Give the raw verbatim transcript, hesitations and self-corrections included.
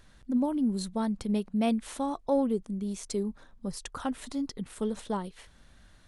The morning was one to make men far older than these two most confident and full of life.